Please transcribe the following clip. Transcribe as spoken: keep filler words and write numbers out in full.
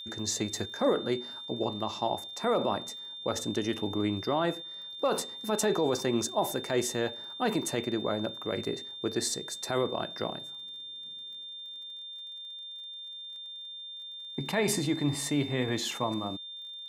You can see to currently a one and a half terabyte Western Digital Green drive, but if I take all the things off the case here, I can take it away and upgrade it with the six terabyte drive. The case, as you can see here, is from um,